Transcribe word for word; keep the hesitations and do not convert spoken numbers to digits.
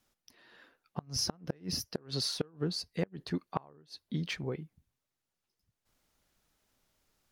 On Sundays there is a service every two hours each way.